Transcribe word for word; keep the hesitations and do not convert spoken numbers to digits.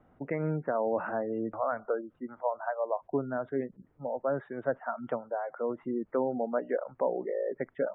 普京就係可能對戰況太過樂觀啦，雖然俄軍損失慘重，但係佢好似都冇乜讓步嘅跡象。